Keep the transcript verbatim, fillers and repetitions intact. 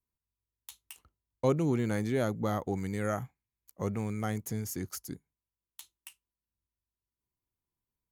Ọdún wo ni Nàìjíríà gba òmìnira? Ọdún nineteen sixty.